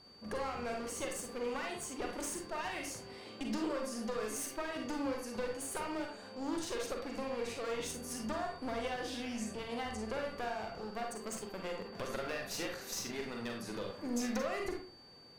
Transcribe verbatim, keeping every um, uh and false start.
Главное, ну, сердце, понимаете? Я просыпаюсь и думаю дзюдо, я засыпаю и думаю дзюдо. Это самое лучшее, что придумало человечество. Дзюдо – моя жизнь. Для меня дзюдо – это улыбаться после победы. Поздравляем всех с Всемирным днем дзюдо. Дзюдо – это